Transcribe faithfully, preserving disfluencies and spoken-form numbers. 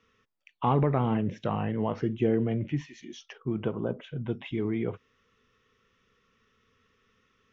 Albert Einstein was a German physicist who developed the theory of